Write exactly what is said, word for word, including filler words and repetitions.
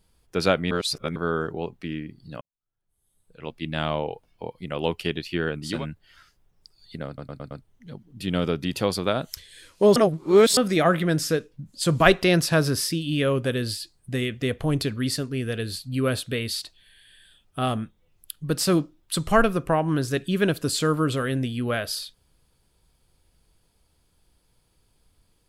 does that mean the server will be, you know, it'll be now, you know, located here in the U S? You know, do you know the details of that? Well, no, some of the arguments that, so ByteDance has a C E O that is, they, they appointed recently that is U S based. Um, but so, so part of the problem is that even if the servers are in the U S,